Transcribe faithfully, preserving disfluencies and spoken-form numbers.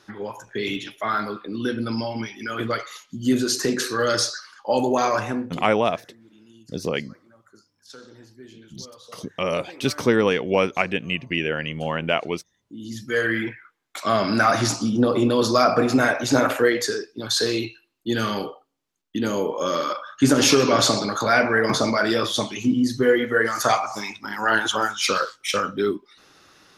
go off the page and find those and live in the moment. You know, he like he gives us takes for us all the while. Him, and I left. It's like, you know, because serving his vision as well. So uh, just clearly, it was I didn't need to be there anymore, and that was. He's very, um, now he's you know he knows a lot, but he's not he's not afraid to you know say you know you know uh, he's unsure about something or collaborate on somebody else or something. He, he's very very on top of things, man. Ryan's Ryan's a sharp sharp dude.